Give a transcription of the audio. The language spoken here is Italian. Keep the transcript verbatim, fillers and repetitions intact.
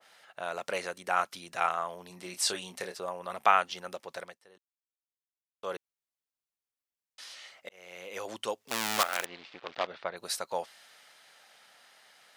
eh, la presa di dati da un indirizzo internet, da una pagina, da poter mettere e, e ho avuto un mare di difficoltà per fare questa cosa.